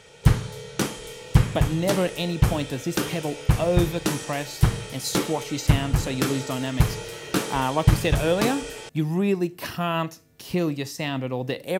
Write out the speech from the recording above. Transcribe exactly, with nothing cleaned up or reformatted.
But never at any point does this pedal over compress and squash your sound so you lose dynamics. Uh, like we said earlier, you really can't kill your sound at all.